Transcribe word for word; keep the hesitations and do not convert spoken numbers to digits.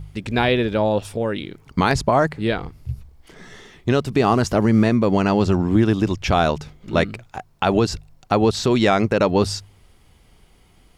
ignited it all for you? My spark? Yeah. You know, to be honest, I remember when I was a really little child. Mm. Like I, I was, I was so young that I was